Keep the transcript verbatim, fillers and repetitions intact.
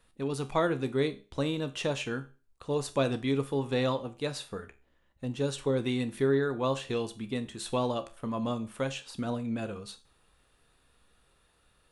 It was a part of the great plain of Cheshire, close by the beautiful Vale of Gesford, and just where the inferior Welsh hills begin to swell up from among fresh-smelling meadows.